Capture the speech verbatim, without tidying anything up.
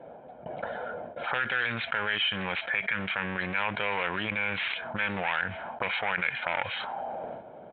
Further inspiration was taken from Reinaldo Arenas' memoir, Before Night Falls.